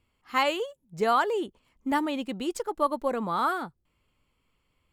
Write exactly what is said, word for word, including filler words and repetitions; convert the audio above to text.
Hi jolly! நாம இன்னிக்கு பீச்சுக்கு போகப் போறோமா?